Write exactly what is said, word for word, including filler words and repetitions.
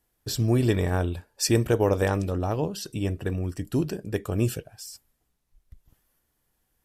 Es muy lineal, siempre bordeando lagos y entre multitud de coníferas.